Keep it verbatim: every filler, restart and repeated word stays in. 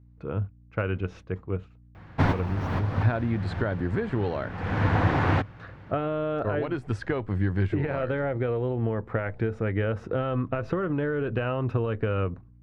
to try to just stick with what I'm used to. How do you describe your visual art? Uh, or I, what is the scope of your visual yeah, art? Yeah, there I've got a little more practice, I guess. Um, I've sort of narrowed it down to like a